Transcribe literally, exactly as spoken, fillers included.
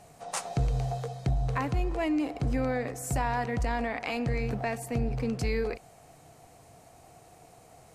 I think when you're sad or down or angry, the best thing you can do